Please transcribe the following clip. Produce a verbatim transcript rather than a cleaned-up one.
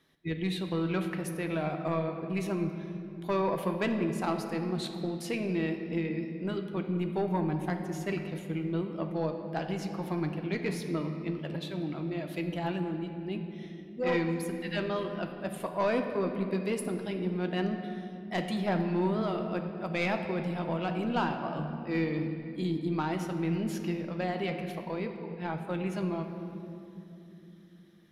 lyserøde luftkasteller og ligesom prøve at forventningsafstemme og skrue tingene øh, ned på et niveau, hvor man faktisk selv kan følge med, og hvor der er risiko for, at man kan lykkes med en relation og med at finde kærligheden i den, ikke? Øhm, så det der med at, at få øje på at blive bevidst omkring, jamen, hvordan er de her måder at, at være på, de her roller indlejret øh, i, i mig som menneske, og hvad er det, jeg kan få øje på her, for ligesom at